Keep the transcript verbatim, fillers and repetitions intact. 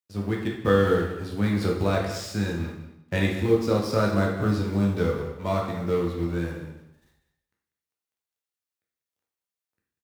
as a wicked bird, his wings are black as sin, and he floats outside my prison window, mocking those within.